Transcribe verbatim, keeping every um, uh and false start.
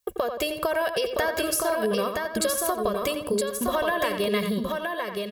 ପତିଙ୍କର ଏତାଦୃଶ ଗୁଣ ଯଶ ପତିଙ୍କୁ ଭଲ ଲାଗେ ନାହିଁ ଭଲ ଲାଗେ